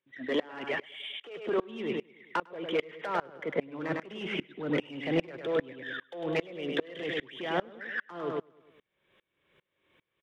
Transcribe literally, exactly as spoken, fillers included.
de la Haya, que prohíbe a cualquier Estado que tenga una crisis o emergencia migratoria o un elemento de refugiados adoptar